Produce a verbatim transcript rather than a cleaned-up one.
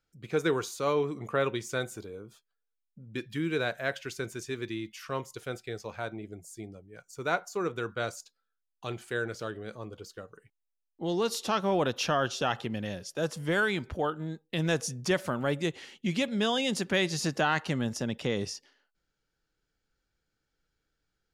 because they were so incredibly sensitive, due to that extra sensitivity, Trump's defense counsel hadn't even seen them yet. So that's sort of their best unfairness argument on the discovery. Well, let's talk about what a charged document is. That's very important, and that's different, right? You get millions of pages of documents in a case.